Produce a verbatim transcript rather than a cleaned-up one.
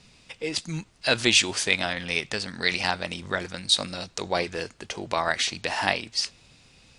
It's a visual thing only. It doesn't really have any relevance on the, the way the, the toolbar actually behaves.